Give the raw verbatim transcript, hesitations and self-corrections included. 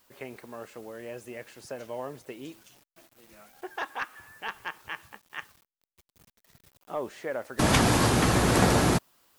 King commercial where he has the extra set of arms to eat. Yeah. Oh shit, I forgot.